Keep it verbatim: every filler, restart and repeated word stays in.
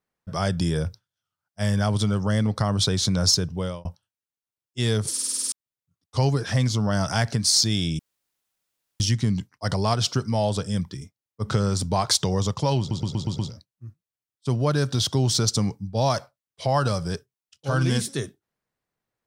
idea. And I was in a random conversation. I said, well, if COVID hangs around, I can see you can, like a lot of strip malls are empty because box stores are closing. So what if the school system bought part of it, turned it, it